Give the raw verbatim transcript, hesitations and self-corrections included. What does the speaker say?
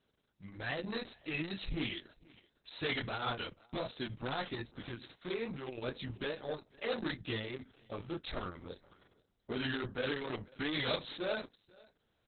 Madness is here. Say goodbye to busted brackets because FanDuel lets you bet on every game of the tournament. Whether you're betting on a big upset